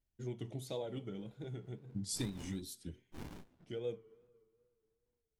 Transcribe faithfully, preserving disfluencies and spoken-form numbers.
junto com o salário dela. Sim, justo. Que ela